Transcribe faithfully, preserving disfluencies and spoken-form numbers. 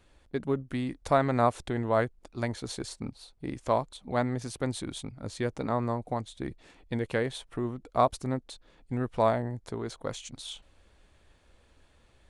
It would be time enough to invite Leng's assistance, he thought, when Missus Bensusan, as yet an unknown quantity in the case, proved obstinate in replying to his questions.